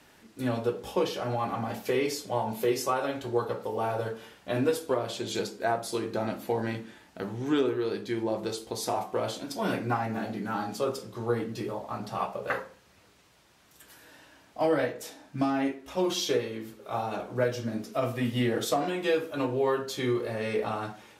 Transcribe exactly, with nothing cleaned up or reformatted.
you know, the push I want on my face while I'm face lathering to work up the lather. And this brush has just absolutely done it for me. I really, really do love this Plus Soft brush. And it's only like nine ninety-nine, so it's a great deal on top of it. Alright, my post-shave uh, regiment of the year. So I'm going to give an award to a uh,